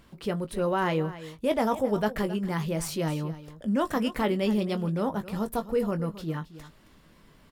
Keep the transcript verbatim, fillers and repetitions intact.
kia mutwe wayo yendaga kugutha kagi na hĩa ciayo no kagi kari na ihenya muno gakihota kwihonokia